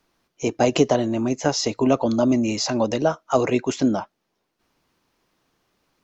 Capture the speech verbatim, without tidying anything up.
Epaiketaren emaitza sekulako hondamendia izango dela aurreikusten da.